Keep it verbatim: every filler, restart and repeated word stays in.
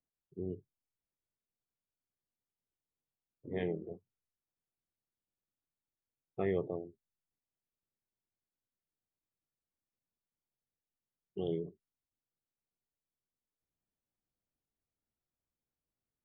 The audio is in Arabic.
مم. جامد. ايوه طبعا. ايوه.